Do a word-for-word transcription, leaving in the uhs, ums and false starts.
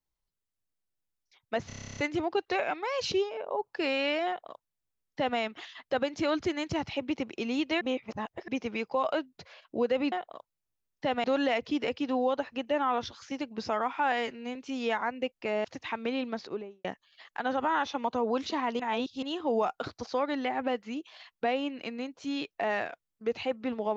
بس انتي ممكن ت... ماشي. اوكي. تمام. طب انتي قلتي ان انتي هتحبي تبقي ليدر، بتحبي تبقي قائد، وده بي... تمام. دول اكيد اكيد وواضح جدا على شخصيتك بصراحة ان انتي عندك آه، تتحملي المسؤولية. انا طبعا عشان ما اطولش عليك معاكي، هو اختصار اللعبة دي باين ان انتي آه، بتحبي المغامرات